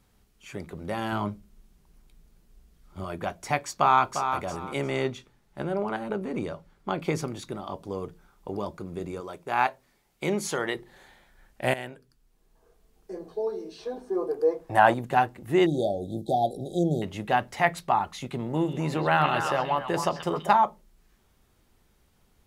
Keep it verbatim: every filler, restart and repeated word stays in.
Shrink them down. Oh, I've got text box, box, I got an image, and then I want to add a video. In my case, I'm just going to upload a welcome video like that, insert it, and employees should feel that they... Now you've got video, you've got an image, you've got text box. You can move these around. I say I want this up to the top.